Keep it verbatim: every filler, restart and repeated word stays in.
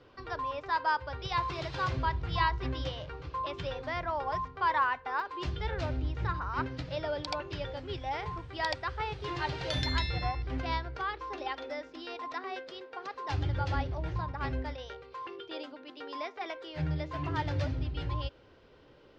සංගමේ සභාපති අසේල සම්පත් කියා සිටියේ. එසේම රෝල්ස්, පරාටා, බිත්තර රොටි සහ එළවලු රොටියක මිල රුපියල් දහයකින් අඩු කරන අතර කෑම පාර්සලයක්ද සියයට දහයකින් පහත දමන බවයි ඔහු සඳහන් කළේ. තිරිඟු පිටි මිල සැලකිය යුතු ලෙස පහළ ගොස් තිබීම හේතු